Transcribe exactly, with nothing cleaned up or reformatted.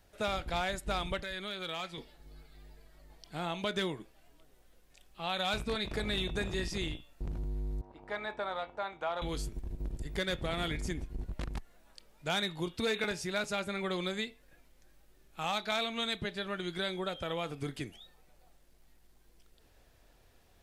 కాయస్త అంబటయ్యనో ఏదో రాజు, అంబదేవుడు, ఆ రాజుతో ఇక్కడనే యుద్ధం చేసి ఇక్కడనే తన రక్తాన్ని దారబోసింది, ఇక్కడనే ప్రాణాలు ఇచ్చింది. దానికి గుర్తుగా ఇక్కడ శిలాశాసనం కూడా ఉన్నది. ఆ కాలంలోనే పెట్టినటువంటి విగ్రహం కూడా తర్వాత దొరికింది.